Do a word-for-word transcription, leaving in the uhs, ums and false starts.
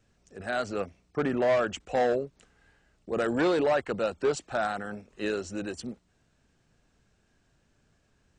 It has a pretty large pole. What I really like about this pattern is that it's